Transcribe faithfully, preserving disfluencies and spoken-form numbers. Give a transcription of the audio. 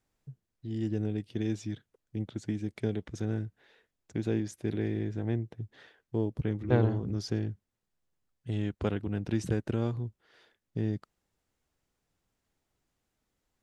y ella no le quiere decir. Incluso dice que no le pasa nada. Entonces ahí usted lee esa mente. O por ejemplo, Claro. no sé, eh, para alguna entrevista de trabajo, eh,